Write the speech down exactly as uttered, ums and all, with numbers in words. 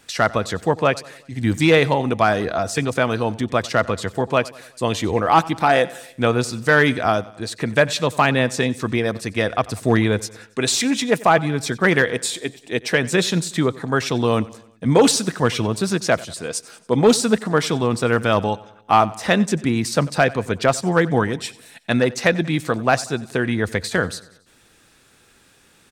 triplex or fourplex. You can do V A home to buy a single family home, duplex, triplex, or fourplex, as long as you own or occupy it. You know, this is very, uh, this conventional financing for being able to get up to four units. But as soon as you get five units or greater, it's, it, it transitions to a commercial loan. And most of the commercial loans, there's exceptions to this, but most of the commercial loans that are available um, tend to be some type of adjustable rate mortgage, and they tend to be for less than thirty-year fixed terms.